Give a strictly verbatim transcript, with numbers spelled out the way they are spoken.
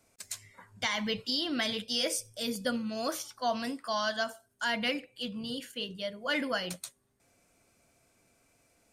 Diabetes mellitus is the most common cause of adult kidney failure worldwide.